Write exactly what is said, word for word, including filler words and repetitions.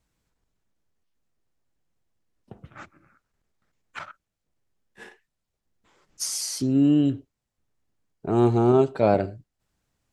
Sim, aham, cara.